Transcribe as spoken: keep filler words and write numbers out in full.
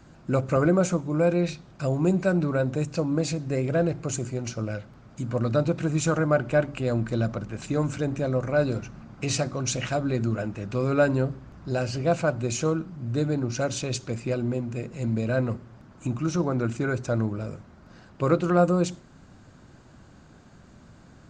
Los problemas oculares aumentan durante estos meses de gran exposición solar y por lo tanto es preciso remarcar que aunque la protección frente a los rayos es aconsejable durante todo el año, las gafas de sol deben usarse especialmente en verano, incluso cuando el cielo está nublado. Por otro lado, es